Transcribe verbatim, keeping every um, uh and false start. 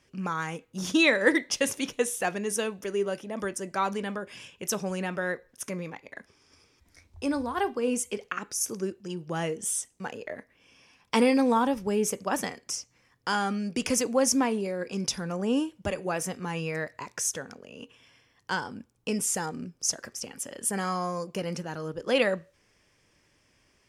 my year just because seven is a really lucky number. It's a godly number. It's a holy number. It's going to be my year. In a lot of ways, it absolutely was my year. And in a lot of ways, it wasn't. Um, because it was my year internally, but it wasn't my year externally um, in some circumstances. And I'll get into that a little bit later.